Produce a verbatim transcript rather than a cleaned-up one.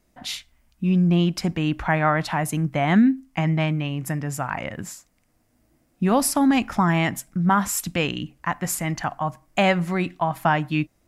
you need to be prioritizing them and their needs and desires. Your soulmate clients must be at the center of every offer you